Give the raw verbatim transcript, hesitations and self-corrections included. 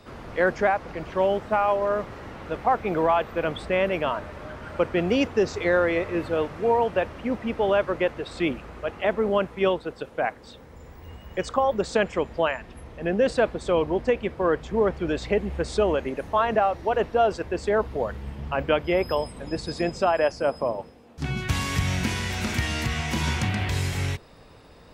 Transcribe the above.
air traffic control tower, the parking garage that I'm standing on. But beneath this area is a world that few people ever get to see, but everyone feels its effects. It's called the Central Plant, and in this episode, we'll take you for a tour through this hidden facility to find out what it does at this airport. I'm Doug Yakel, and this is Inside S F O.